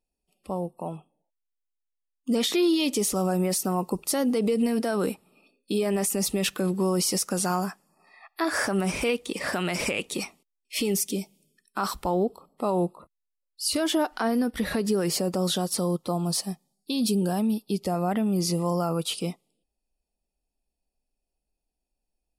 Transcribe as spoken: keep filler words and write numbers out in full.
пауком. Дошли и эти слова местного купца до бедной вдовы, и она с насмешкой в голосе сказала: «Ах, хамехеки, хамехеки!» Финский: «Ах, паук, паук!» Все же Айно приходилось одолжаться у Томаса и деньгами, и товарами из его лавочки.